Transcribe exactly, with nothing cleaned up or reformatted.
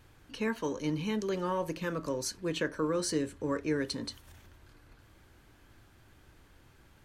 Careful in handling all the chemicals which are corrosive or irritant.